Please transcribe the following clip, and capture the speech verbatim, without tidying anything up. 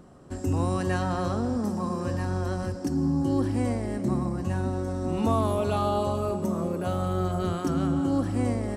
मौला मौला तू है मौला, मौला मौला तू है